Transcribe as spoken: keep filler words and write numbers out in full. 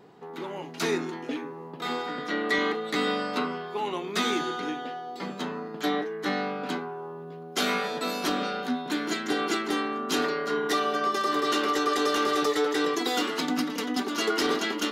Gonna play the blues. Gonna make the blues.